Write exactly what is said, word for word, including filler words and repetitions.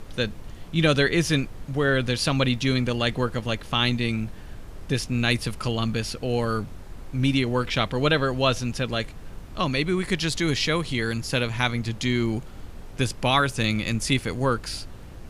that, you know, there isn't where there's somebody doing the legwork of like finding this Knights of Columbus or Media Workshop or whatever it was and said like, oh, maybe we could just do a show here instead of having to do this bar thing and see if it works.